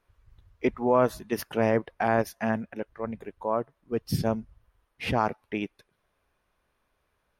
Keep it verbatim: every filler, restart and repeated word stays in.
It was described as an electronic record with some "sharp teeth".